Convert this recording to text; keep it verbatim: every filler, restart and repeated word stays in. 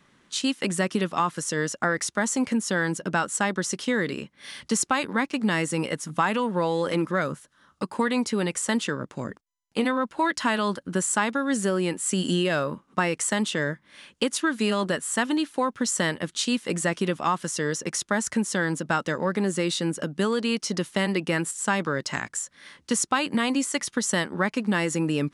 Chief executive officers are expressing concerns about cybersecurity, despite recognizing its vital role in growth, according to an Accenture report. In a report titled The Cyber Resilient C E O by Accenture, it's revealed that seventy-four percent of chief executive officers express concerns about their organization's ability to defend against cyber attacks, despite ninety-six percent recognizing the importance